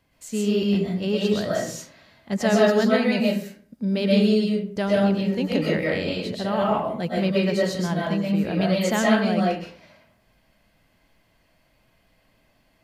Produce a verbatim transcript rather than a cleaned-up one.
see and ageless. And so, and so I was wondering, wondering if maybe you don't, don't even think, think of your age, age at all. Like, like maybe, maybe that's just not a thing for you. I mean, it sounded like